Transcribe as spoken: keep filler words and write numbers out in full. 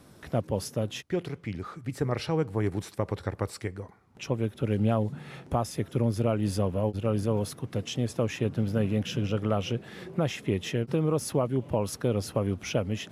postać. Piotr Pilch, wicemarszałek województwa podkarpackiego. Człowiek, który miał pasję, którą zrealizował, zrealizował skutecznie, stał się jednym z największych żeglarzy na świecie. Tym rozsławił Polskę, rozsławił Przemyśl.